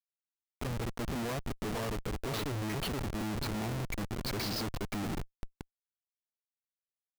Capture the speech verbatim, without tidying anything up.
конвертувати товари та послуги, які регулюються мовним процесі закупівлі.